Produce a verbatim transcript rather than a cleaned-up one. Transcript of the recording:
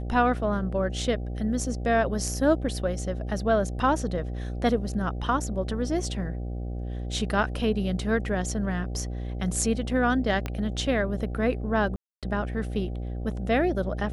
powerful on board ship, and Missus Barrett was so persuasive as well as positive that it was not possible to resist her. She got Katy into her dress and wraps, and seated her on deck in a chair with a great rug about her feet with very little effort.